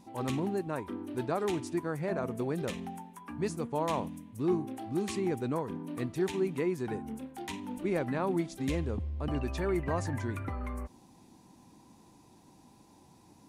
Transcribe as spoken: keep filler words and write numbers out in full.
On a moonlit night, the daughter would stick her head out of the window, miss the far-off, blue, blue sea of the north, and tearfully gaze at it. We have now reached the end of Under the Cherry Blossom Tree.